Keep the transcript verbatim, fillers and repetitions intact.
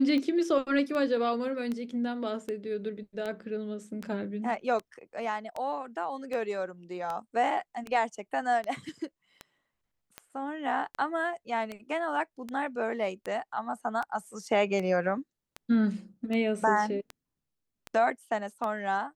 Önceki mi sonraki mi acaba? Umarım öncekinden bahsediyordur. Bir daha kırılmasın kalbin. Ha, yok yani orada onu görüyorum diyor ve hani gerçekten öyle. Sonra ama yani genel olarak bunlar böyleydi ama sana asıl şeye geliyorum. Hı, ne asıl ben şey? dört sene sonra